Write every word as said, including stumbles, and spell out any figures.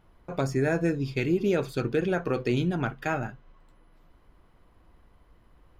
capacidad de digerir y absorber la proteína marcada.